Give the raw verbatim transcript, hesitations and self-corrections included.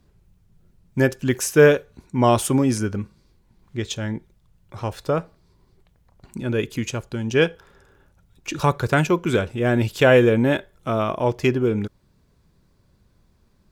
Netflix'te Masum'u izledim geçen hafta ya da iki üç hafta önce. Hakikaten çok güzel. Yani hikayelerini altı yedi bölümde